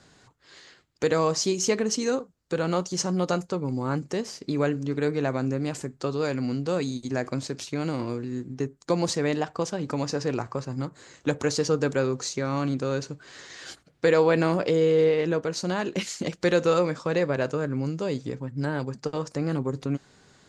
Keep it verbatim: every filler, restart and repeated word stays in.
Pero sí, sí ha crecido, pero no, quizás no tanto como antes. Igual yo creo que la pandemia afectó a todo el mundo y la concepción o el- de cómo se ven las cosas y cómo se hacen las cosas, ¿no? Los procesos de producción y todo eso. Pero bueno, eh, en lo personal, espero todo mejore para todo el mundo y que pues nada, pues todos tengan oportunidad.